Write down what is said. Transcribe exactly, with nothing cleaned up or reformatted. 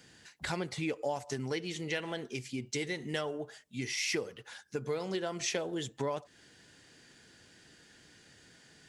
coming to you often. Ladies and gentlemen, if you didn't know, you should. The Brilliantly Dumb Show is brought